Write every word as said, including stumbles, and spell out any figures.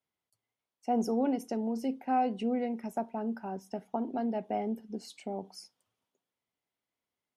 Sein Sohn ist der Musiker Julian Casablancas, der Frontmann der Band The Strokes.